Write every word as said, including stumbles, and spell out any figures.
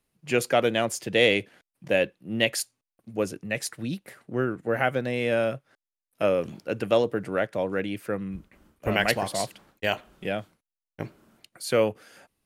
just got announced today that next was it next week we're we're having a uh, a, a developer direct already from, from uh, Microsoft. Yeah, yeah. yeah. So